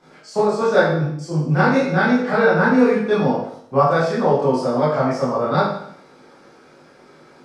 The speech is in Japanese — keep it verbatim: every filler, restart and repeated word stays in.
そ, そしたらその 何, 何彼ら何を言っても私のお父さんは神様だな